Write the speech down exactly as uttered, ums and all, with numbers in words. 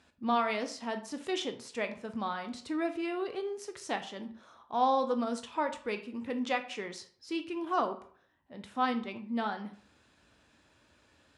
Marius had sufficient strength of mind to review in succession all the most heartbreaking conjectures, seeking hope, and finding none.